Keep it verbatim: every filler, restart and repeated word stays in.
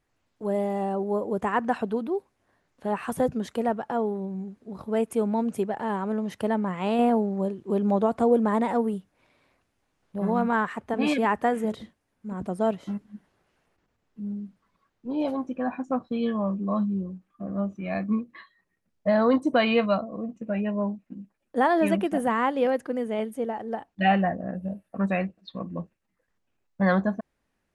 و... و... وتعدى حدوده. فحصلت مشكلة بقى و... واخواتي ومامتي بقى عملوا مشكلة معاه، وال... والموضوع طول معانا قوي. وهو مم. ما حتى ليه مش يا يعتذر، بنتي؟ ما اعتذرش. مم. مم. ليه يا بنتي كده؟ حصل خير والله، خلاص يعني. آه، وانتي طيبة، وانتي طيبة وفي لا انا مش خير عايزاكي ان شاء الله. تزعلي، اوعي تكوني زعلتي، لا لا. لا لا لا لا، ما زعلتش والله. انا متفائلة